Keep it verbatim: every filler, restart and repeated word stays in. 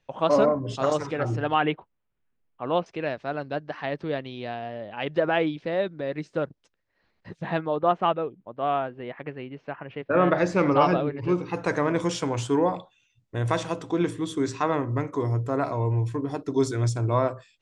وخسر، اه مش خلاص احسن كده حل. السلام عليكم. خلاص كده فعلا بجد حياته يعني آه، هيبدأ بقى يفهم ريستارت. فاهم الموضوع صعب قوي، الموضوع زي حاجة زي دي الصراحة انا شايف دايما انها بحس لما الواحد صعبة قوي ان انت المفروض حتى كمان يخش مشروع، ما ينفعش يحط كل فلوسه ويسحبها من البنك ويحطها، لا هو المفروض يحط جزء مثلا اللي هو